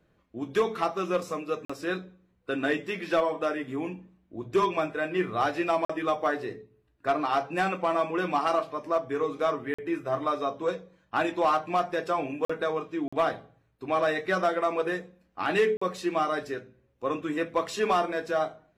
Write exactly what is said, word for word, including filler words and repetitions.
उद्योग खातं जर समजत नसेल तर नैतिक जबाबदारी घेऊन उद्योग मंत्र्यांनी राजीनामा दिला पाहिजे, कारण अज्ञानपणामुळे महाराष्ट्रातला बेरोजगार वेठीस धरला जातोय आणि तो आत्महत्याच्या उंबरठ्यावरती उभा आहे। तुम्हाला एका दगडामध्ये अनेक पक्षी मारायचे, परंतु हे पक्षी मारण्याच्या